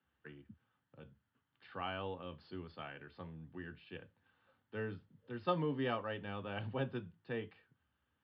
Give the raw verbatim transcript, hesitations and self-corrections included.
a trial of suicide or some weird shit. There's there's some movie out right now that I went to take